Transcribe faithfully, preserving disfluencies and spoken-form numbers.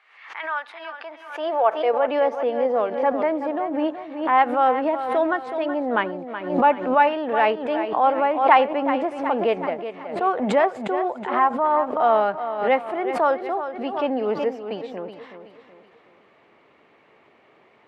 And also you can see whatever you are saying is all. Sometimes you know we have uh, we have so much thing in mind, but while writing or while typing we just forget that. So just to have a uh, reference also we can use this speech notes.